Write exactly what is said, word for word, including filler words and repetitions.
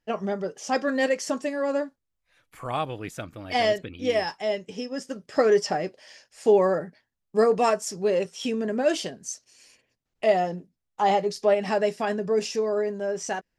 I don't remember, cybernetic something or other. Probably something like and, that. It's been years. Yeah, and he was the prototype for robots with human emotions. And I had to explain how they find the brochure in the